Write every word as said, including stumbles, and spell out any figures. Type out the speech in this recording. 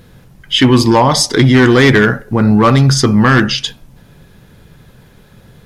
She was lost a year later when running submerged.